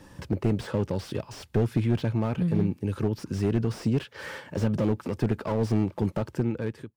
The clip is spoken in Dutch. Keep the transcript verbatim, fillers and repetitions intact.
Het meteen beschouwd als ja, speelfiguur, zeg maar, mm-hmm. in, een, in een groot seriedossier. En ze hebben dan ook natuurlijk al zijn contacten uitgepakt.